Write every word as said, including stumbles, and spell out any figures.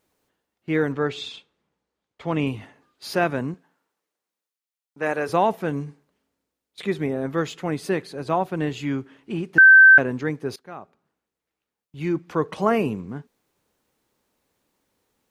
here in verse twenty-seven, that as often, excuse me, in verse twenty-six, as often as you eat this bread and drink this cup, you proclaim